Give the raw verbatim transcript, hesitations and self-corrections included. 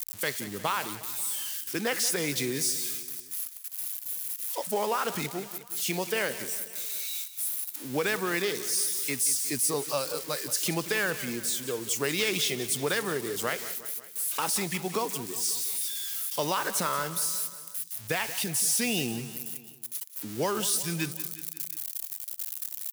affecting your body. The next stage is, for a lot of people, chemotherapy. Whatever it is, it's it's a, a, like it's chemotherapy. It's you know it's radiation. It's whatever it is, right? I've seen people go through this. A lot of times, that can seem worse than the